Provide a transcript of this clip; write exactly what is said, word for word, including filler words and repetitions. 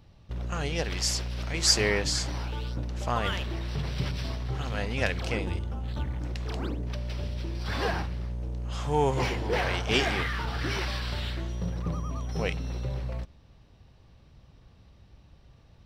Oh, you gotta be... Are you serious? Fine. Oh, man, you gotta be kidding me. Oh, I ate you. Wait.